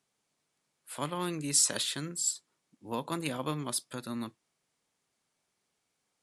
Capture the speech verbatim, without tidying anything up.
Following these sessions, work on the album was put on